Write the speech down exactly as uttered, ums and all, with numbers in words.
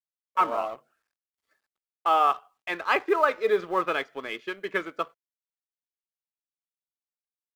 I'm wrong. Uh, and I feel like it is worth an explanation because it's a